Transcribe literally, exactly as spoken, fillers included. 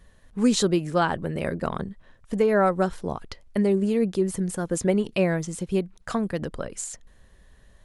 We shall be glad when they are gone, for they are a rough lot, and their leader gives himself as many airs as if he had conquered the place."